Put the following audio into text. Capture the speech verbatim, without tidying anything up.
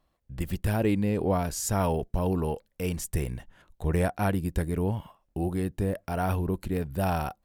thibitarĩ-inĩ wa Sao Paulo Einstein kũrĩa arigitagĩrwo ugĩte arahurũkire thaa